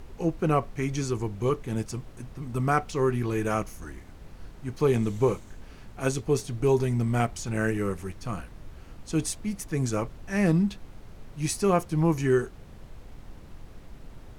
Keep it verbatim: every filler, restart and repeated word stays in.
open up pages of a book and it's a, it, the map's already laid out for you. You play in the book, as opposed to building the map scenario every time. So it speeds things up, and you still have to move your